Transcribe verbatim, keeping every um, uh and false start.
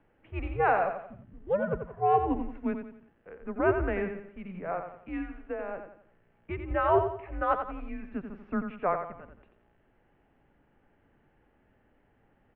P D F, one of the problems with the resume as a P D F is that it now cannot be used as a search document.